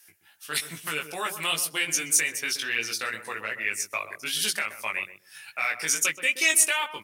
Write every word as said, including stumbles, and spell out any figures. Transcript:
for, for the fourth most wins in Saints history as a starting quarterback against the Falcons, which is just kind of funny because uh, it's like they can't stop him.